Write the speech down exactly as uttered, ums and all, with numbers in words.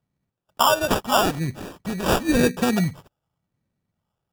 Alles klar! Diese Tiere kommen!